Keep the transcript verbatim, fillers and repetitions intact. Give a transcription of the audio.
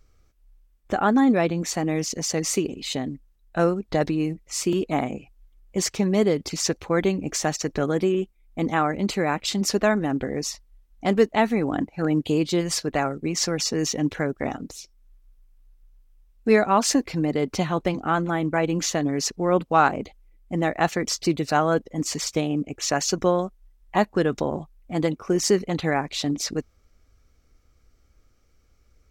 The Online Writing Centers Association, O W C A, is committed to supporting accessibility in our interactions with our members and with everyone who engages with our resources and programs. We are also committed to helping online writing centers worldwide in their efforts to develop and sustain accessible, equitable, and inclusive interactions with